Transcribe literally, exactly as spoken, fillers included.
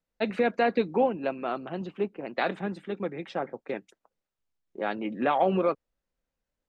فيها بتاعت الجون لما اما هانز فليك، انت عارف هانز فليك ما بيهيكش على الحكام، يعني لا عمرك